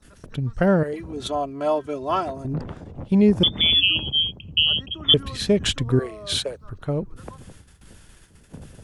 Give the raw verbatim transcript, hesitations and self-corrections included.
Captain Perry was on Melville Island, he knew that fifty-six degrees, said Procope.